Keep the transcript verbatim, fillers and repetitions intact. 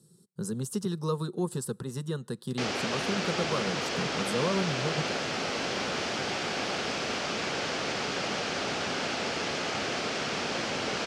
Заместитель главы офиса президента Кирилл Тимошенко добавил, что под завалом могут...